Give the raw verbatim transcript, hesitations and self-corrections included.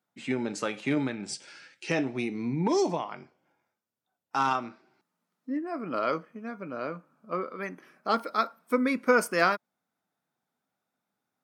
humans like humans. Can we move on? Um, you never know. You never know. I, I mean, I've, I, for me personally, I'm